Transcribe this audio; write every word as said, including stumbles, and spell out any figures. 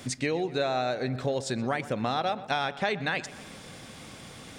Guild uh, in course in Wraith Armada. Uh, Cade Nate.